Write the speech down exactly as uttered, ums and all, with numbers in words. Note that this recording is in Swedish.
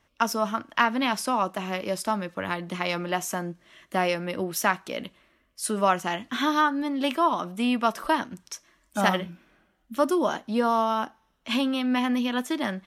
Alltså han, även när jag sa att det här, jag stör mig på det här, det här gör mig ledsen, det här gör mig osäker, så var det så här, haha, men lägg av, det är ju bara ett skämt. Så här, ja. Vadå? Jag hänger med henne hela tiden.